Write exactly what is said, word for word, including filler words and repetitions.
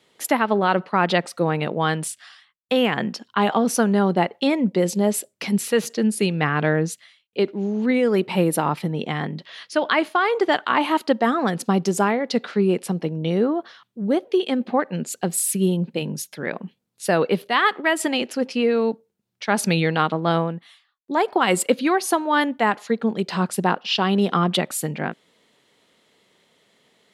to have a lot of projects going at once. And I also know that in business, consistency matters. It really pays off in the end. So I find that I have to balance my desire to create something new with the importance of seeing things through. So if that resonates with you, trust me, you're not alone. Likewise, if you're someone that frequently talks about shiny object syndrome,